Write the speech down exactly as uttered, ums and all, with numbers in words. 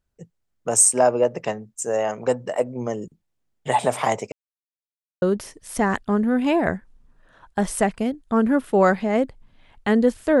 بس لا بجد كانت يعني بجد أجمل رحلة في حياتي. Sat on her hair, a second on her forehead, and a third